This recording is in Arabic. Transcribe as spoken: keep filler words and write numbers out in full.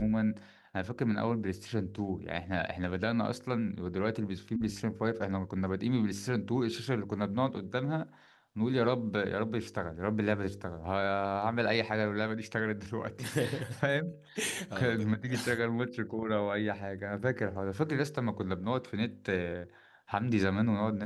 عموما انا فاكر من اول بلاي ستيشن اتنين، يعني احنا احنا بدأنا اصلا، ودلوقتي البلاي- في بلاي ستيشن خمسة، احنا كنا بادئين من بلاي ستيشن اتنين، الشاشة اللي كنا بنقعد قدامها نقول يا رب يا رب يشتغل، يا رب اللعبة تشتغل، ه- هعمل اي حاجة لو اللعبة دي اشتغلت دلوقتي. فاهم؟ اه كان لما تيجي تشغل ماتش كورة او اي حاجة، انا فاكر الحوار ده. فاكر يا اسطى لما كنا بنقعد في نت آه، حمدي زمان، ونقعد